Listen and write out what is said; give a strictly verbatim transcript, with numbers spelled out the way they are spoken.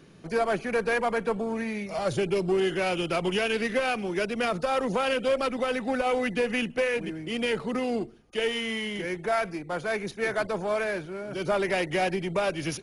Τι θα μας κύριε το είπαμε το μπουρί. Άσε το μπουρί κάτω, τα μπουριά είναι δικά μου. Γιατί με αυτά ρουφάνε το αίμα του γαλλικού λαού. Η Ντεβιλπέν, η Νεχρού και η... Και η Γκάντι, μας τα έχεις πει εκατό φορές. Δεν θα έλεγα η Γκάντι, την πάτησες.